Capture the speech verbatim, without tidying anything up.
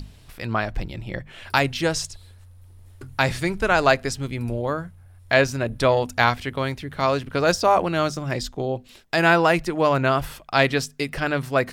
in my opinion here. I just, I think that I like this movie more as an adult after going through college because I saw it when I was in high school and I liked it well enough. I just, it kind of like